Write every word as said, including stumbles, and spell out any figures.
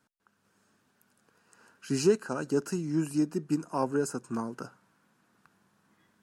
Rijeka yatı yüz yedi bin avroya satın aldı.